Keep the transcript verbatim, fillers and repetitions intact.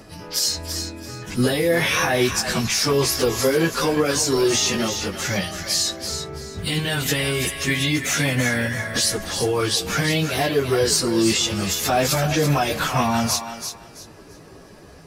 Layer height controls the vertical resolution of the print. Innovate three D printer supports printing at a resolution of five hundred microns